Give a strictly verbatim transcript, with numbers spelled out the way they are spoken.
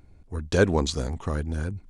"We're dead ones then," cried Ned.